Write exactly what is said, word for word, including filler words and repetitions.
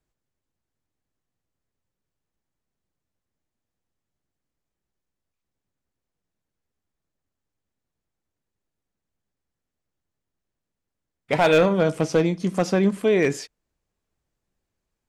Caramba, passarinho, que passarinho foi esse?